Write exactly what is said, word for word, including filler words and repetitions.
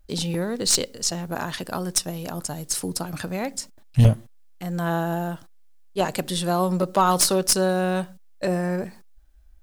ingenieur. Dus ze, ze hebben eigenlijk alle twee altijd fulltime gewerkt. Ja. En uh, ja, ik heb dus wel een bepaald soort uh, uh,